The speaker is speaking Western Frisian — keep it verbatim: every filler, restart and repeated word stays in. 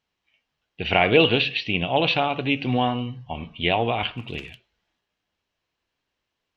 De frijwilligers stiene alle saterdeitemoarnen om healwei achten klear.